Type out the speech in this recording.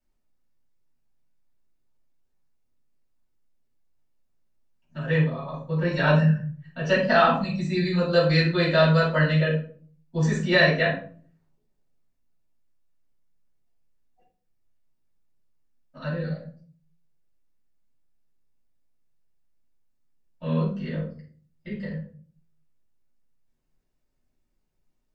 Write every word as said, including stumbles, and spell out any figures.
अरे वाह, आपको तो याद है। अच्छा, क्या आपने किसी भी मतलब वेद को एक आध बार पढ़ने का कोशिश किया है क्या? अरे वाह। ओके ओके, ठीक है।